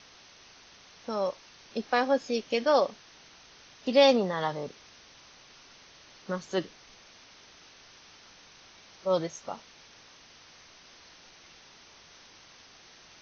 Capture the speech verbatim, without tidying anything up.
そう。いっぱい欲しいけど、綺麗に並べる。まっすぐ。どうですか？